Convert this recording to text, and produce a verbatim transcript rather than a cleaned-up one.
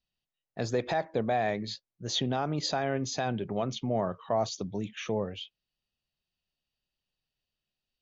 As they packed their bags, the tsunami siren sounded once more across the bleak shores.